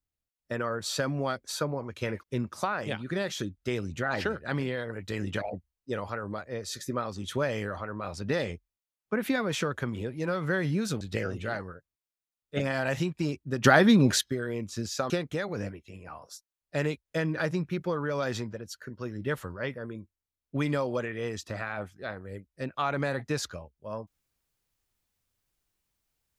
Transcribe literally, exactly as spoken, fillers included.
and are somewhat, somewhat mechanically inclined, yeah. you can actually daily drive sure. it. I mean, you're going to daily drive, you know, one hundred, sixty miles each way or one hundred miles a day. But if you have a short commute, you know, very usable as a daily driver. And I think the, the driving experience is something you can't get with anything else. And it, and I think people are realizing that it's completely different, right? I mean, we know what it is to have I mean, an automatic disco. Well,